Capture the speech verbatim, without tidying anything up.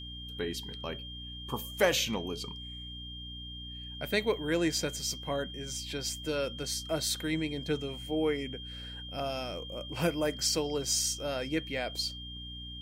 basement, like professionalism. I think what really sets us apart is just the the us screaming into the void, uh, like soulless uh, yip yaps.